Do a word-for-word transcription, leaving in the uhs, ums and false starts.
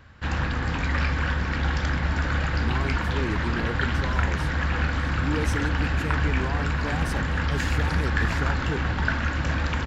Nine cleared in open trials. U S Olympic champion Ryan Crouser has shattered the shot put.